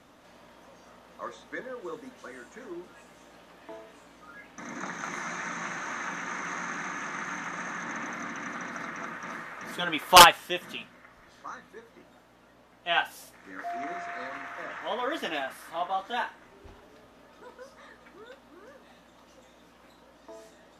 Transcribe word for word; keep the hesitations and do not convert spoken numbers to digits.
Our spinner will be player two. It's going to be five fifty. five fifty. S. There is an S. Well, there is an S. How about that?